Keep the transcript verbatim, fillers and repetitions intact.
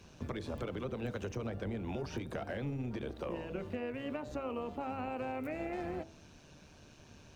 Prisa, pero pilota, muñeca chochona y también música en directo. Quiero que viva solo para mí.